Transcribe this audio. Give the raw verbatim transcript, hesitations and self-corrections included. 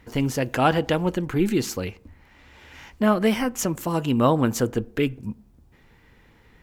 things that God had done with them previously. Now, they had some foggy moments of the big